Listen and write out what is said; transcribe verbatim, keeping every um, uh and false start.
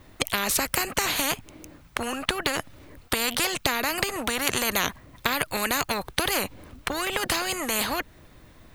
ᱟᱥᱟᱠᱟᱱ ᱛᱟᱦᱮᱸ ᱯᱩᱱ ᱴᱩᱰᱟᱹᱜ ᱯᱮᱜᱮᱞ ᱴᱟᱲᱟᱝ ᱨᱤᱧ ᱵᱮᱨᱮᱫ ᱞᱮᱱᱟ ᱟᱨ ᱚᱱᱟ ᱚᱠᱛᱚ ᱨᱮ ᱯᱳᱭᱞᱳ ᱫᱷᱟᱣᱤᱧ ᱱᱮᱦᱚᱨ